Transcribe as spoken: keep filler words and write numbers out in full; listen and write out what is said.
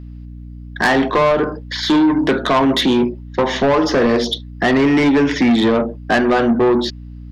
Alcor sued the county for false arrest and illegal seizure and won both.